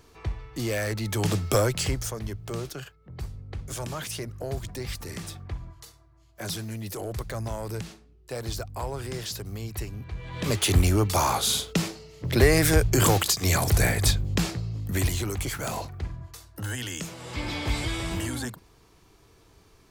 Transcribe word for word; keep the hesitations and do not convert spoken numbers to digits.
Jij die door de buikgriep van je peuter vannacht geen oog dicht deed en ze nu niet open kan houden tijdens de allereerste meeting met je nieuwe baas. Het leven rokt niet altijd. Willy gelukkig wel. Willy. Music